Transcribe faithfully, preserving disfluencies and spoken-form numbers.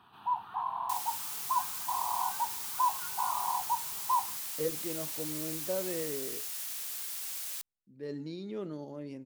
El que nos comenta de del niño, no, evidentemente.